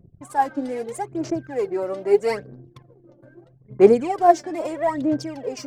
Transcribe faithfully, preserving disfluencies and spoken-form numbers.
sakinlerimize teşekkür ediyorum dedi. Belediye Başkanı Evren Dinçer'in eşi